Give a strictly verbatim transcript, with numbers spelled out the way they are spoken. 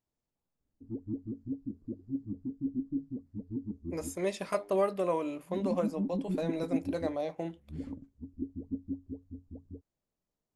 بس ماشي، حتى برضه لو الفندق هيظبطه فاهم، لازم تراجع معاهم.